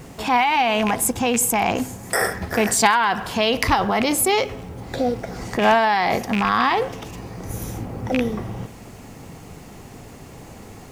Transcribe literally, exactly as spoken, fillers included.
K, what's the K say? Good job. Keiko, what is it? Keiko. Good. Ahmad? I mean.